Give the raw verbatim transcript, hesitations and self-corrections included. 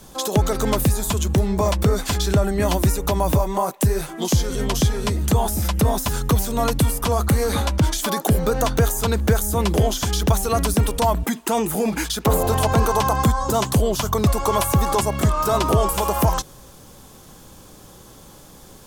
Je te recale comme un physio sur du boom bap. J'ai la lumière en visio comme un va mater. Mon chéri, mon chéri, danse, danse, comme si on allait tous claquer. Je fais des courbettes à personne et personne bronche. J'ai passé la deuxième, t'entends un putain de vroom. J'ai passé deux trois bangers dans ta putain de tronche. Incognito comme un civil dans un putain de bronze. Motherfucker.